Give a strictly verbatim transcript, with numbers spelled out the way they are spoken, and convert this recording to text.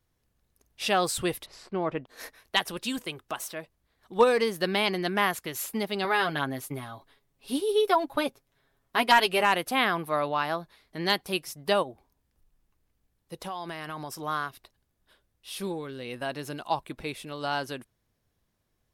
Shel Swift snorted. That's what you think, Buster. Word is the man in the mask is sniffing around on this now. He, he don't quit. I gotta get out of town for a while, and that takes dough. The tall man almost laughed. Surely that is an occupational hazard.